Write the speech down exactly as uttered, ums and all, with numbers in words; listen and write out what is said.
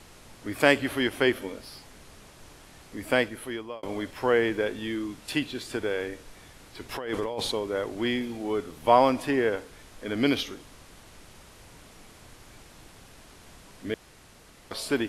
We thank you for your faithfulness. We thank you for your love, and we pray that you teach us today to pray, but also that we would volunteer in the ministry. May our city